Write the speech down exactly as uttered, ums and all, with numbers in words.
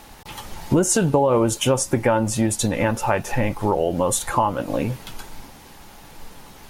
Listed below is just the guns used in anti-tank role most commonly.